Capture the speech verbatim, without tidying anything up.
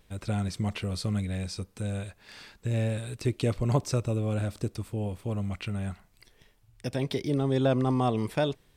träningsmatcher och sådana grejer. Så att, eh, det tycker jag på något sätt hade varit häftigt att få, få de matcherna igen. Jag tänker innan vi lämnar Malmfält,